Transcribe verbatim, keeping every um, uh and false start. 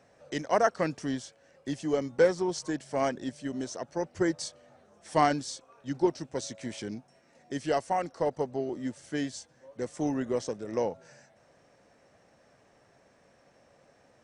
In other countries, if you embezzle state fund, if you misappropriate funds, you go through prosecution. If you are found culpable, you face the full rigors of the law.